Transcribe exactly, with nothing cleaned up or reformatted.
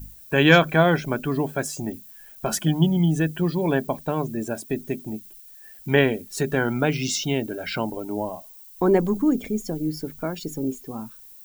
D'ailleurs, Cage m'a toujours fasciné, parce qu'il minimisait toujours l'importance des aspects techniques. Mais c'était un magicien de la chambre noire. On a beaucoup écrit sur Yusuf Karsh et son histoire.